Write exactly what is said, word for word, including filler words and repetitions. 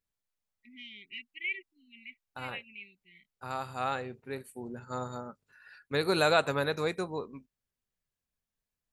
हाँ अप्रैल फूल इससे हाँ रंग नहीं होते हैं। हाँ हाँ, अप्रैल फूल, हाँ हाँ। मेरे को लगा था, मैंने तो वही तो बो-